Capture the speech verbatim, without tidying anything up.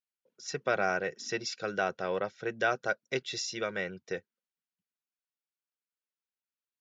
Separare se riscaldata o raffreddata eccessivamente.